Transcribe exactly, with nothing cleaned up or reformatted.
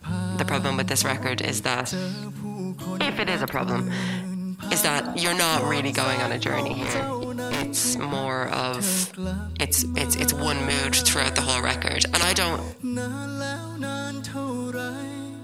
The problem with this record is that, if it is a problem, is that you're not really going on a journey here. It's more of, it's it's it's one mood throughout the whole record. And I don't